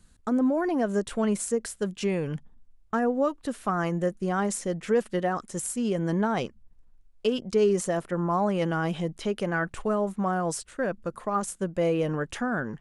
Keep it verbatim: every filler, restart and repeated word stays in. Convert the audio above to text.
On the morning of the twenty-sixth of June, I awoke to find that the ice had drifted out to sea in the night, eight days after Molly and I had taken our twelve miles trip across the bay and return.